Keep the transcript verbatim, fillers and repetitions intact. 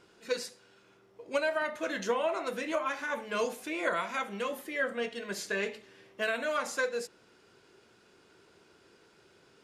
Because whenever I put a drawing on the video, I have no fear. I have no fear of making a mistake. And I know I said this